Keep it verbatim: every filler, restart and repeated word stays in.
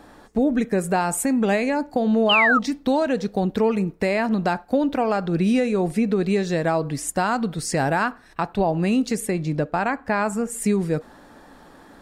Públicas da Assembleia como a auditora de controle interno da Controladoria e Ouvidoria Geral do Estado do Ceará, atualmente cedida para a Casa, Silvia